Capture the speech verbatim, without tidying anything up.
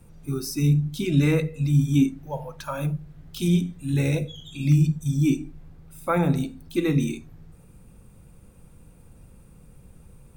You will say Kile liye. One more time. Kile liye. Finally, Kile liye.